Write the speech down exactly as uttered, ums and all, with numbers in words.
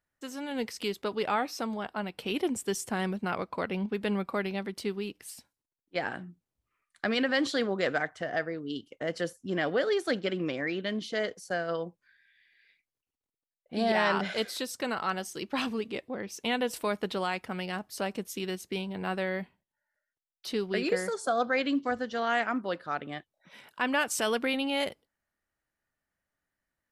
This isn't an excuse, but we are somewhat on a cadence this time with not recording. We've been recording every two weeks. Yeah. I mean, eventually we'll get back to every week. It just, you know, Whitley's like getting married and shit. So. And yeah, it's just going to honestly probably get worse. And it's fourth of July coming up. So I could see this being another two weeks. Are you still celebrating fourth of July? I'm boycotting it. I'm not celebrating it.